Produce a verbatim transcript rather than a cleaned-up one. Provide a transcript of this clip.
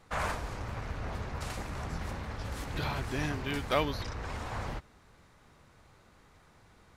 God damn, dude, that was